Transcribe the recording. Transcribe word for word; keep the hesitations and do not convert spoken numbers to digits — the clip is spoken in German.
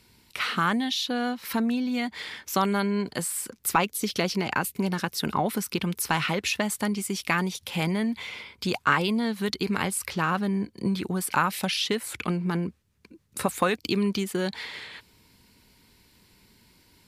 Familie, sondern es zweigt sich gleich in der ersten Generation auf. Es geht um zwei Halbschwestern, die sich gar nicht kennen. Die eine wird eben als Sklavin in die U S A verschifft und man verfolgt eben diese